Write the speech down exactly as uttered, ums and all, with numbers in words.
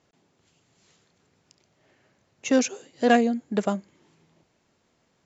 чужой район два